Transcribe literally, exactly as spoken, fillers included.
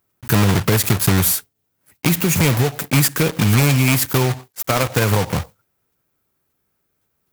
към Европейския съюз. Източният блок иска и винаги е искал старата Европа.